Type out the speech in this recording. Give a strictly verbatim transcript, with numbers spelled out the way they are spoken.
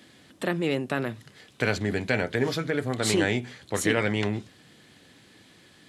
Tras mi ventana. Tras mi ventana. Tenemos el teléfono también sí, ahí, porque sí. era también un...